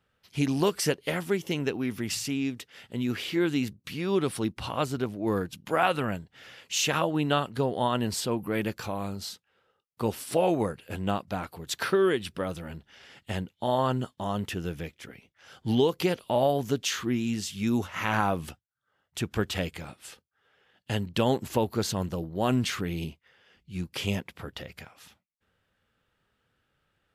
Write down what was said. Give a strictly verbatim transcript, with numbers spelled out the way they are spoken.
He looks at everything that we've received, and you hear these beautifully positive words. Brethren, shall we not go on in so great a cause? Go forward and not backwards. Courage, brethren, and on, on to the victory. Look at all the trees you have to partake of, and don't focus on the one tree you can't partake of.